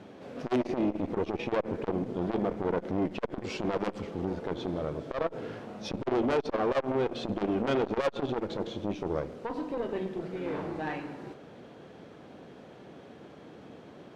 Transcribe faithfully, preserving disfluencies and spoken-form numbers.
Θα ήρθε η προσοχή από τον Δήμαρχο Ηρακλείου και από τους συναδέλφους που βρήθηκαν σήμερα εδώ πέρα. Τις επόμενες μέρες θα αναλάβουμε συντονισμένες δράσεις για να ξαναξεκινήσει το Γδάι. Πόσο καιρό δεν λειτουργεί ο Γδάι?